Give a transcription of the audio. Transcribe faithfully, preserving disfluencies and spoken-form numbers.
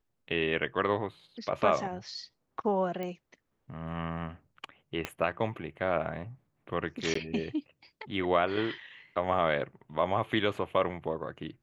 Eh, recuerdos Sus pasados. pasados. Correcto. Mm, está complicada, ¿eh? Porque igual, vamos a ver, vamos a filosofar un poco aquí.